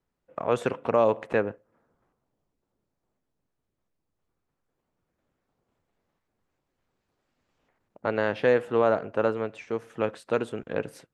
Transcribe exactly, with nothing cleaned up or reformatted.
عسر القراءة والكتابة. انا شايف، لا لا، انت لازم تشوف لايك ستارز اون ايرث.